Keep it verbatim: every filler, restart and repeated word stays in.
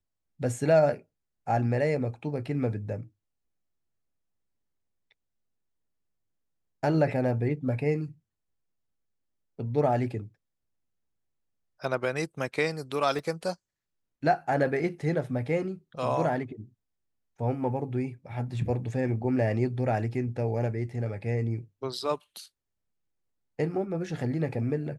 بس لا، على المراية مكتوبة كلمة بالدم. قال لك انا بقيت مكاني، الدور عليك انت. انا بنيت مكاني، الدور عليك انت. لا، انا بقيت هنا في مكاني، الدور اه. عليك انت. فهم برضو ايه، محدش برضو فاهم الجملة يعني ايه الدور عليك انت وانا بقيت هنا مكاني. بالظبط. المهم يا باشا، خليني اكمل لك.